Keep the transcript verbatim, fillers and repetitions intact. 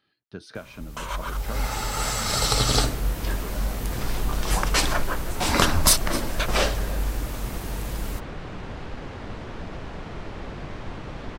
discussion of the public charge.